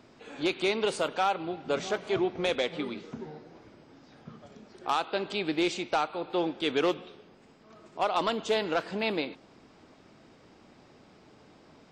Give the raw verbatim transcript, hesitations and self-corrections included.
ये केंद्र सरकार मूक दर्शक के रूप में बैठी हुई आतंकी विदेशी ताकतों के विरुद्ध और अमन चैन रखने में